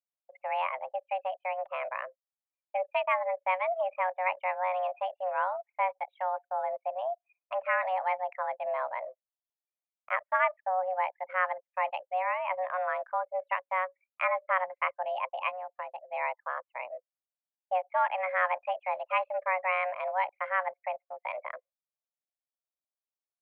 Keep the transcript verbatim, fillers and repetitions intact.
career as a history teacher in Canberra. Since two thousand seven, he's held Director of Learning and Teaching roles, first at Shaw School in Sydney and currently at Wesley College in Melbourne. Outside school, he works with Harvard's Project Zero as an online course instructor and as part of the faculty at the annual Project Zero classroom. He has taught in the Harvard Teacher Education Program and worked for Harvard's Principal Centre.